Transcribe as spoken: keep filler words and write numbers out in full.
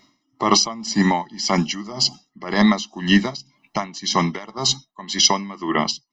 Per Sant Simó i Sant Judes, verema escollides, tant si són verdes com si són madures.